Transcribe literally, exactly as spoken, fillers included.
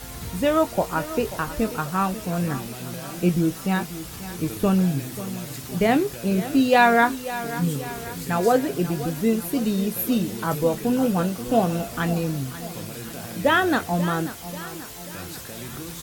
zero ko afe apem ahankon na edusia esonu dem in fiara na was e bibizin C D E C abrofo no hon pon anemu Ghana oman